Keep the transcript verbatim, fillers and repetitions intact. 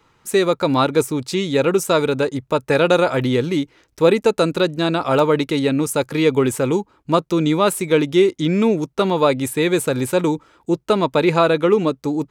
ಸೇವಕ ಮಾರ್ಗಸೂಚಿ ಎರಡು ಸಾವಿರದ ಇಪ್ಪತ್ತೆರೆಡರ ಅಡಿಯಲ್ಲಿ ತ್ವರಿತ ತಂತ್ರಜ್ಞಾನ ಅಳವಡಿಕೆಯನ್ನು ಸಕ್ರಿಯಗೊಳಿಸಲು ಮತ್ತು ನಿವಾಸಿಗಳಿಗೆ ಇನ್ನೂ ಉತ್ತಮವಾಗಿ ಸೇವೆ ಸಲ್ಲಿಸಲು ಉತ್ತಮ ಪರಿಹಾರಗಳು ಮತ್ತು